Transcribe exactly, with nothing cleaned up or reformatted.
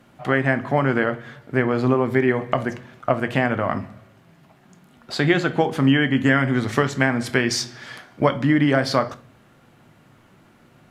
right-hand corner there, there was a little video of the, of the Canadarm. So here's a quote from Yuri Gagarin, who was the first man in space. "What beauty I saw